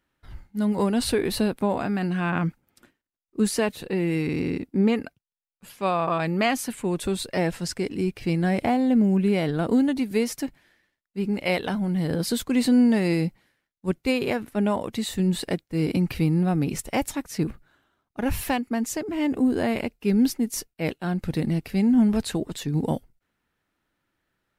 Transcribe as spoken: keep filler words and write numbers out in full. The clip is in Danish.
nogle undersøgelser, hvor man har udsat øh, mænd for en masse fotos af forskellige kvinder i alle mulige aldre, uden at de vidste, hvilken alder hun havde. Så skulle de sådan øh, vurdere, hvornår de synes, at øh, en kvinde var mest attraktiv. Og der fandt man simpelthen ud af, at gennemsnitsalderen på den her kvinde, hun var toogtyve år.